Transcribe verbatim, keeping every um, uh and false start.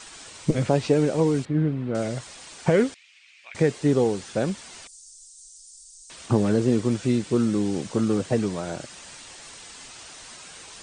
If I show it, I was using uh, حلو كاتي روز فاهم. هو لازم يكون فيه كله كله حلو مع